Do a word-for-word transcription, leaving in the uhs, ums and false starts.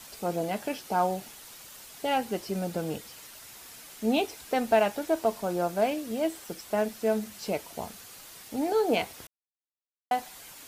tworzenia kryształów. Teraz lecimy do miedzi. Miedź w temperaturze pokojowej jest substancją ciekłą. No nie.